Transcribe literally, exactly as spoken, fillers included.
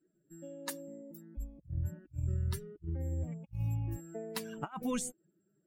Apus